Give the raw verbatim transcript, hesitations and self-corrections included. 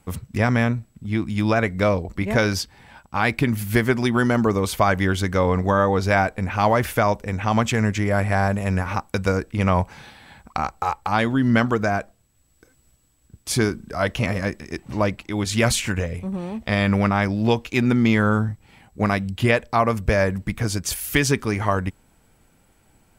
yeah, man, you, you let it go because yeah. I can vividly remember those five years ago and where I was at and how I felt and how much energy I had. And how, the, you know, I, I remember that to, I can't, I, it, like it was yesterday. Mm-hmm. And when I look in the mirror, when I get out of bed, because it's physically hard to